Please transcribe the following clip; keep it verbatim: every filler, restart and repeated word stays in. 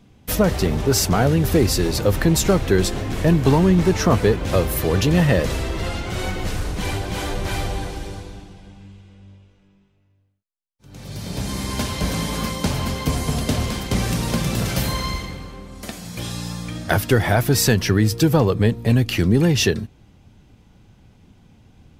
reflecting the smiling faces of constructors and blowing the trumpet of forging ahead. After half a century's development and accumulation,